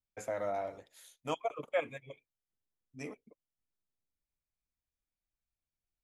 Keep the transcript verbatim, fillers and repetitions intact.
desagradable. No, pero espérate, dime.